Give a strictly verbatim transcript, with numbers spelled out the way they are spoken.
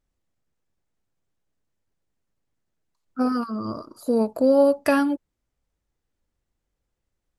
呃，火锅干